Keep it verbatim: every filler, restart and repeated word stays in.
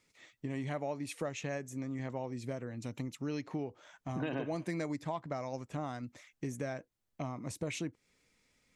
you know, you have all these fresh heads and then you have all these veterans. I think it's really cool. Um, the one thing that we talk about all the time is that, um, especially